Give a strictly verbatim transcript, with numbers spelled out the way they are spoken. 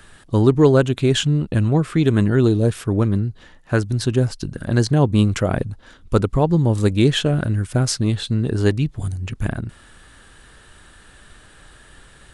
A liberal education and more freedom in early life for women has been suggested and is now being tried, but the problem of the geisha and her fascination is a deep one in Japan.